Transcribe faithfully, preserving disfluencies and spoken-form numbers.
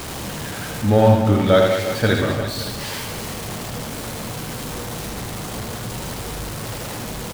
More good luck telegrams.